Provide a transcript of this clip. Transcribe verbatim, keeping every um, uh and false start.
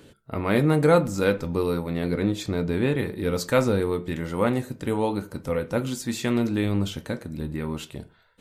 А моей наградой за это было его неограниченное доверие и рассказы о его переживаниях и тревогах, которые так же священны для юноши, как и для девушки.